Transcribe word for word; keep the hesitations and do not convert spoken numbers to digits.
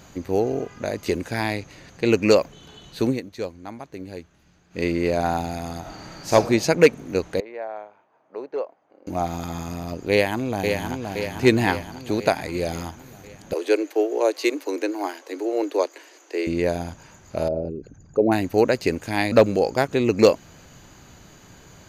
Thành phố đã triển khai cái lực lượng xuống hiện trường nắm bắt tình hình. Thì à, sau khi xác định được cái à, đối tượng à, gây án là, gây án là Thiên Hào, trú tại à, tổ dân phố chín, phường Tân Hòa, thành phố Buôn Ma Thuột, thì à, à, công an thành phố đã triển khai đồng bộ các cái lực lượng